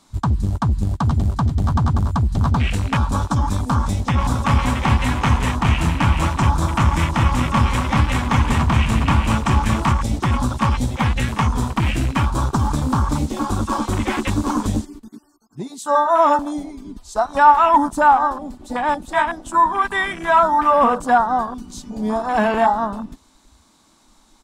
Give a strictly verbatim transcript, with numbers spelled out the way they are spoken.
你说你想要逃，偏偏注定要落脚，情灭了。